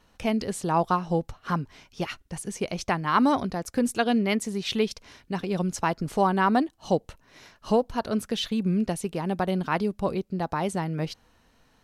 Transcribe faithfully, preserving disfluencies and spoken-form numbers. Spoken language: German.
kennt, ist Laura Hope Hamm. Ja, das ist ihr echter Name und als Künstlerin nennt sie sich schlicht nach ihrem zweiten Vornamen Hope. Hope hat uns geschrieben, dass sie gerne bei den Radiopoeten dabei sein möchte.